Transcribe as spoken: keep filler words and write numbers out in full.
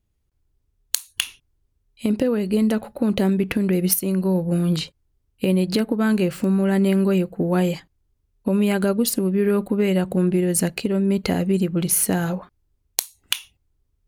Empewo egenda kukunta mu bitundu ebisinga obungi. Eno ejja kubanga efuumula n'engoye ku waya. Omuyaga gusuubirwa okubeera ku mbiro za kilomita abiri buli ssaawa.